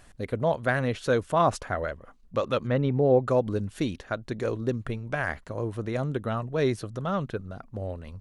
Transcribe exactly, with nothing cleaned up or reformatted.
They could not vanish so fast, however, but that many more goblin feet had to go limping back over the underground ways of the mountain that morning,